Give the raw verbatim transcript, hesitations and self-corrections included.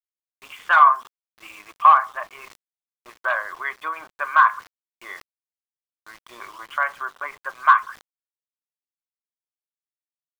the sound, the, the part that is, is better. We're doing the max here. We're, do, we're trying to replace the max.